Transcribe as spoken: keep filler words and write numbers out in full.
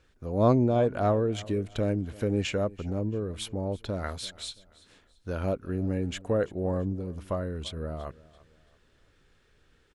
The long night hours give time to finish up a number of small tasks. The hut remains quite warm, though the fires are out.